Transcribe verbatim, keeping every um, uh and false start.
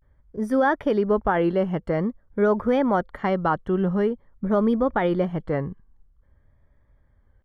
জুৱা খেলিব পাৰিলেহেঁতেন, ৰঘুৱে মদ খাই বাতুল হৈ ভ্ৰমিব পাৰিলেহেঁতেন।